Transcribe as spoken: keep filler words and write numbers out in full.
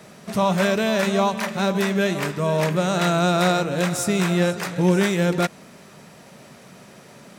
طاهره یا حبیبه داور، انسیه حوریه